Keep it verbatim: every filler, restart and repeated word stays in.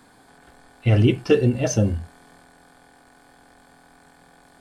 Er lebte in Essen.